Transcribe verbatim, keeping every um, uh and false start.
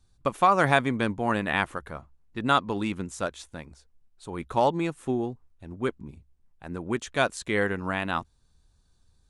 But father, having been born in Africa, did not believe in such things. So he called me a fool and whipped me, and the witch got scared and ran out.